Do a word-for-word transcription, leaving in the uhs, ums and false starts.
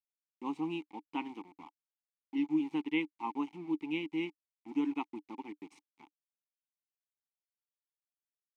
여성이 없다는 점과 일부 인사들의 과거 행보 등에 대해 우려를 갖고 있다고 발표했습니다.